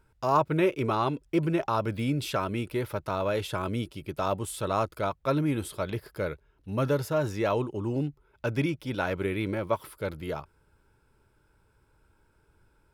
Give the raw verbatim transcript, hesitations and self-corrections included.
آپ نے امام ابن عابدین شامی کے فتاویٰ شامی کی کتاب الصلاۃ کا قلمی نسخہ لکھ کر مدرسہ ضیاء العلوم ادری کی لائبریری میں وقف کر دیا۔